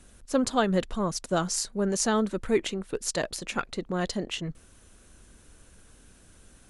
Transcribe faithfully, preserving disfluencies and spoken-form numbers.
Some time had passed thus, when the sound of approaching footsteps attracted my attention.